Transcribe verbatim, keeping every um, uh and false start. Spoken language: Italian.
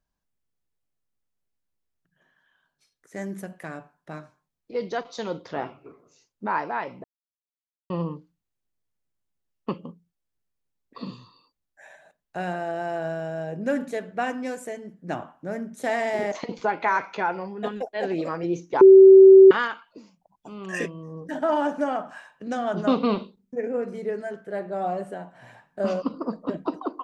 Senza K. Io già ce n'ho tre. Vai, vai. Mm. Uh, non c'è bagno sen- no, non c'è senza cacca, non, non ne rima, mi dispiace. Ah. Mm. No, no, no, no, devo dire un'altra cosa. Uh,